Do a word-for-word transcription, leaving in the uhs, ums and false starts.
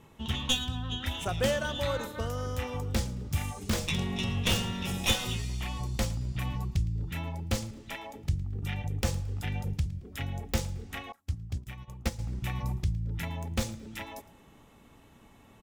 Saber, amor e pão.